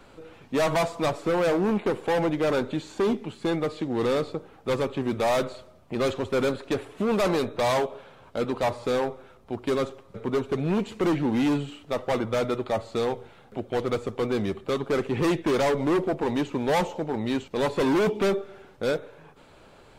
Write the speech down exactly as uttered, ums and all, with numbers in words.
E a vacinação é a única forma de garantir cem por cento da segurança das atividades, e nós consideramos que é fundamental a educação, porque nós podemos ter muitos prejuízos na qualidade da educação por conta dessa pandemia. Portanto, eu quero aqui reiterar o meu compromisso, o nosso compromisso, a nossa luta, né,